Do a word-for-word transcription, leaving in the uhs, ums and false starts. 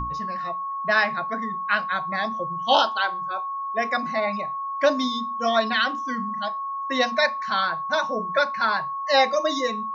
ใช่ไหมครับได้ครับก็คืออ่างอาบน้ำผมท่อตันครับและกำแพงเนี่ยก็มีรอยน้ำซึมครับเตียงก็ขาดผ้าห่มก็ขาดแอร์ก็ไม่เย็น